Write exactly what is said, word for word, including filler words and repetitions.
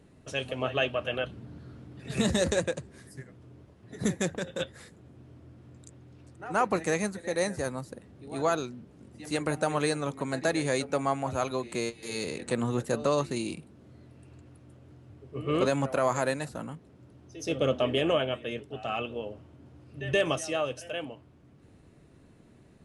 Es el que más like va a tener. No, porque dejen sugerencias, no sé. Igual, siempre estamos leyendo los comentarios y ahí tomamos algo que, que nos guste a todos y uh-huh. podemos trabajar en eso, ¿no? Sí, pero también no van a pedir puta algo demasiado extremo.